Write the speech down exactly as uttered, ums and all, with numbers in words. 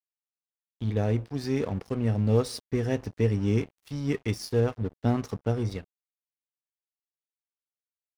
Il a épousé en premières noces Perrette Perrier, fille et sœur de peintres parisiens.